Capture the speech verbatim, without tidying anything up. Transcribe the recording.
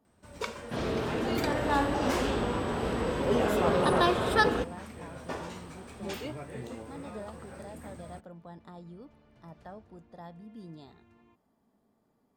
Lukman adalah putra saudara perempuan Ayub atau putra bibinya.